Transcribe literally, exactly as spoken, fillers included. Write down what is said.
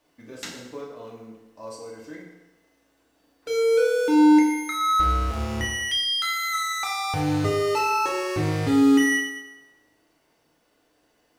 this input on oscillator three.